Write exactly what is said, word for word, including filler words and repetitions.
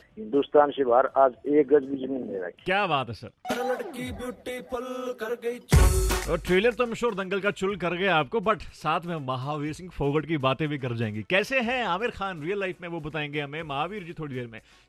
हिंदुस्तान से बाहर आज एक गज भी जमीन नहीं रखी। क्या बात है सर। लड़की ब्यूटीफुल कर गई चुल। और ट्रेलर तो मैं श्योर दंगल का चुल कर गया आपको, बट साथ में महावीर सिंह फोगाट की बातें भी कर जाएंगी। कैसे हैं आमिर खान रियल लाइफ में वो बताएंगे हमें महावीर जी थोड़ी देर में।